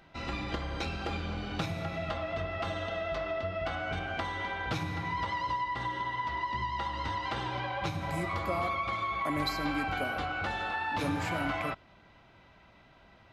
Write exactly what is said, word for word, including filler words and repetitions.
ગીતકાર અને સંગીતકાર ઘનશ્યામ